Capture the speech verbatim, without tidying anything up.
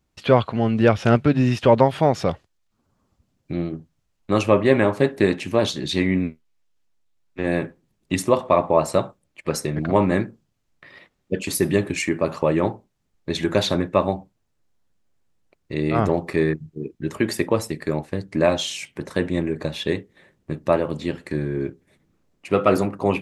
Histoire, comment te dire, c'est un peu des histoires d'enfants, ça. Hmm. Non, je vois bien, mais en fait, euh, tu vois, j'ai j'ai une euh, histoire par rapport à ça. Tu vois, c'est D'accord. moi-même. Bah, tu sais bien que je suis pas croyant, mais je le cache à mes parents. Et Ah, donc, euh, le truc, c'est quoi? C'est qu'en fait, là, je peux très bien le cacher, mais pas leur dire que... Tu vois, par exemple, quand je